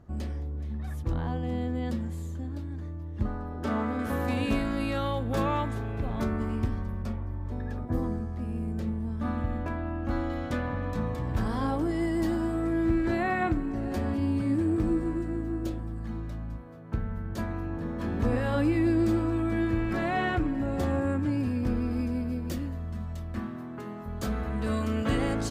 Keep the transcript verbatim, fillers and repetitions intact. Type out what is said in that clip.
smiling in the sun. Wanna feel your warmth upon me. Wanna be the one. I will remember you. Will you remember me? Don't let